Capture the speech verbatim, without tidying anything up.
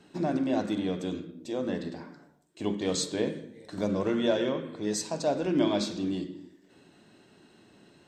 하나님의 아들이어든 뛰어내리라. 기록되었으되 그가 너를 위하여 그의 사자들을 명하시리니